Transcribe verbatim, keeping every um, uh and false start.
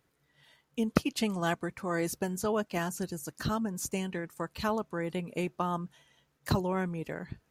In teaching laboratories, benzoic acid is a common standard for calibrating a bomb calorimeter.